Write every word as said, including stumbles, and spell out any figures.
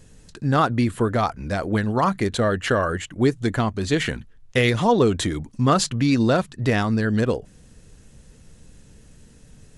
Not be forgotten that when rockets are charged with the composition, a hollow tube must be left down their middle.